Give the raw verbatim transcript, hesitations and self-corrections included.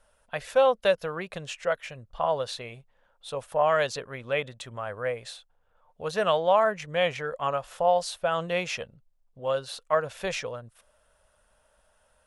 I felt that the Reconstruction policy, so far as it related to my race, was in a large measure on a false foundation, was artificial and